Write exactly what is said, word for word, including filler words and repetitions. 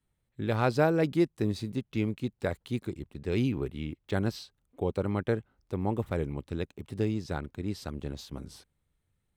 لہذا لٕگہِ تمہِ سٕندِ ٹیمكہِ تحقیقٕک ابتدٲیی وریہ چَنس ، کوتر مٹر تہٕ مونگہٕ پھلٮ۪ن متعلق ابتدٲیی زانکٲری سمجھنس منز ۔